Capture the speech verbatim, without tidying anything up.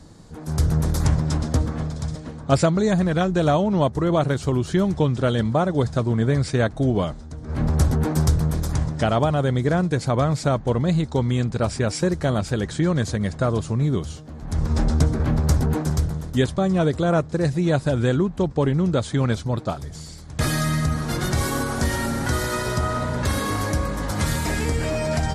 Asamblea General de la ONU aprueba resolución contra el embargo estadounidense a Cuba. Caravana de migrantes avanza por México mientras se acercan las elecciones en Estados Unidos. Y España declara tres días de luto por inundaciones mortales.